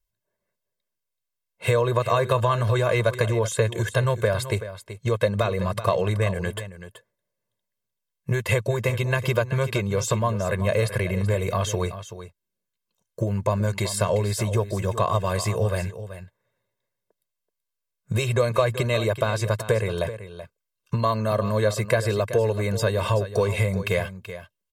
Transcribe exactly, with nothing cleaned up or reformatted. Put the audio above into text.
He olivat aika vanhoja eivätkä juosseet yhtä nopeasti, joten välimatka oli venynyt. Nyt he kuitenkin näkivät mökin, jossa Magnarin ja Estridin veli asui. Kunpa mökissä olisi joku, joka avaisi oven. Vihdoin kaikki neljä pääsivät perille. Magnar nojasi käsillä polviinsa ja haukkoi henkeä.